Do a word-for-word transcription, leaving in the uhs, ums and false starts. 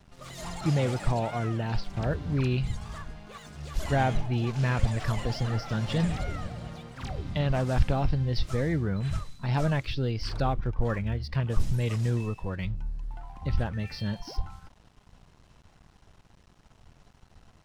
you may recall our last part, we grabbed the map and the compass in this dungeon, and I left off in this very room. I haven't actually stopped recording, I just kind of made a new recording, if that makes sense.